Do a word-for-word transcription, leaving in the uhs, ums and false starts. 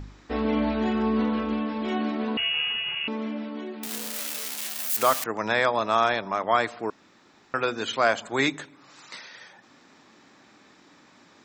Doctor Winnail and I and my wife were in Canada this last week.